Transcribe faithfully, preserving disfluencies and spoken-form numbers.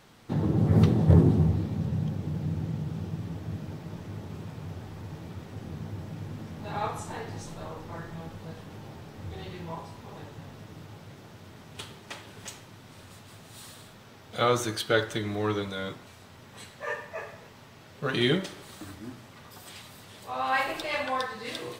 outside is well hard enough, but we're going to do multiple, I think. I was expecting more than that. Weren't you? Mm-hmm. Well, I think they have more to do.